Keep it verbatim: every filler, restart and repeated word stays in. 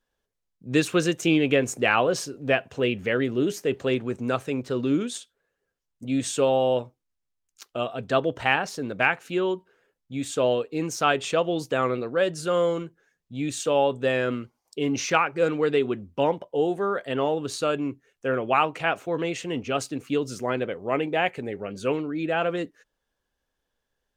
This was a team against Dallas that played very loose. They played with nothing to lose. You saw a, a double pass in the backfield. You saw inside shovels down in the red zone. You saw them in shotgun where they would bump over, and all of a sudden they're in a wildcat formation, and Justin Fields is lined up at running back, and they run zone read out of it.